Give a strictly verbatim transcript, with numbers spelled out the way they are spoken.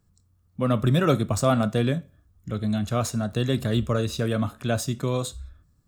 Bueno, primero lo que pasaba en la tele, lo que enganchabas en la tele, que ahí por ahí sí había más clásicos,